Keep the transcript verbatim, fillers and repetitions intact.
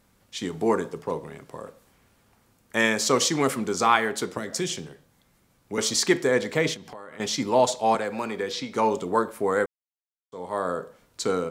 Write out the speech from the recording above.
She aborted the program part. And so she went from desire to practitioner. Well, she skipped the education part and she lost all that money that she goes to work for every so hard to